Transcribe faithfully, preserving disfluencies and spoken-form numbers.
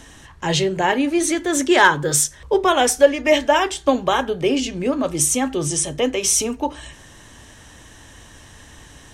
Agendarem visitas guiadas. O Palácio da Liberdade, tombado desde mil novecentos e setenta e cinco,